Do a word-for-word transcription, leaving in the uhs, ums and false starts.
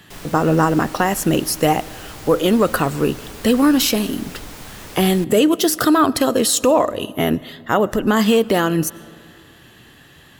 about a lot of my classmates that were in recovery, they weren't ashamed. And they would just come out and tell their story. And I would put my head down and